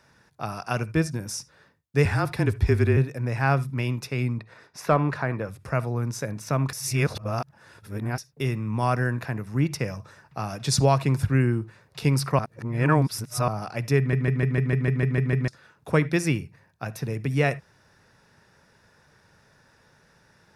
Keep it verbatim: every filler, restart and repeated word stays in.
uh, out of business, they have kind of pivoted and they have maintained some kind of prevalence and some in modern kind of retail. Uh, just walking through King's Cross, uh, I did mid mid mid mid mid mid mid mid mid mid quite busy uh, today, but yet